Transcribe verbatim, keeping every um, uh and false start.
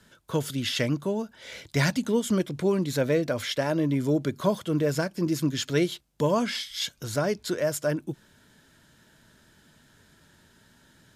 Kowryschenko, der hat die großen Metropolen dieser Welt auf Sternenniveau bekocht und er sagt in diesem Gespräch, Borscht sei zuerst ein